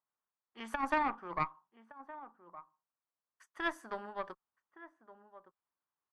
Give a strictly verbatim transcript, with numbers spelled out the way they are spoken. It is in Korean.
일상생활 불가. 일상생활 불가. 스트레스 너무 받아. 스트레스 너무 받아.